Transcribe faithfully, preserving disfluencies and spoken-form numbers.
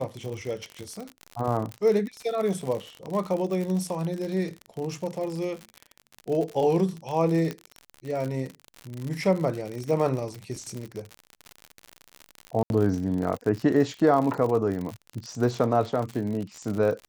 tarafta çalışıyor açıkçası. Ha. Öyle bir senaryosu var. Ama Kabadayı'nın sahneleri, konuşma tarzı, o ağır hali yani mükemmel yani. İzlemen lazım kesinlikle. Onu da izleyeyim ya. Peki Eşkıya mı Kabadayı mı? İkisi de Şener Şen filmi, ikisi de